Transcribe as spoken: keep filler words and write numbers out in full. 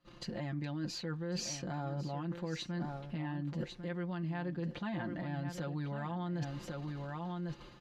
to ambulance service, uh, law enforcement, uh, and enforcement. everyone had a good plan, everyone and so we, we were all on the. And so we were all on the.